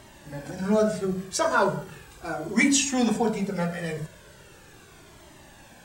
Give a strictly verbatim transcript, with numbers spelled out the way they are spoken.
Amendment in order to somehow uh, reach through the fourteenth Amendment and